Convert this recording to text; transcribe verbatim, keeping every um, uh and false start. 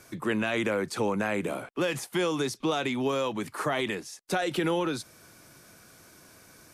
The Grenado tornado. Let's fill this bloody world with craters. Taking orders.